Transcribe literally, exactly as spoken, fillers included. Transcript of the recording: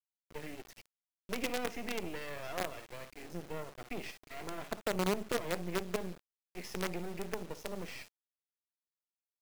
نيجي بقى يا سيدي اه الازاز ده مفيش يعني. انا حتى من انتو عجبني جدا، اكس مان جميل جدا، بس انا مش